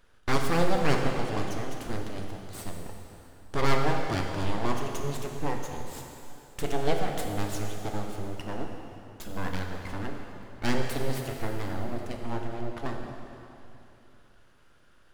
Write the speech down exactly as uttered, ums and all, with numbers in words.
I find the writing of letters twentieth of December, but I wrote that day a letter to Mister Quarters, to deliver to Messrs. Biddulph and Co., to Lord Abercorn, and to Mister Burnell with the order in Clem.